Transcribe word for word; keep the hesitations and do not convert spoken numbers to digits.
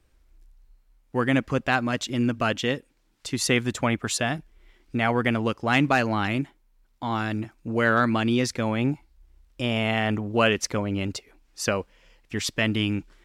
We're going to put that much in the budget to save the twenty percent. Now we're going to look line by line on where our money is going and what it's going into. So if you're spending